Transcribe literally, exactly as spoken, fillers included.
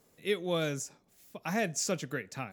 It was, I had such a great time.